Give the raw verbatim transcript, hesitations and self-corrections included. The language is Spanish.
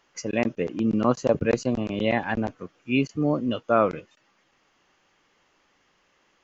excelente y no se aprecian en ella anacronismos notables.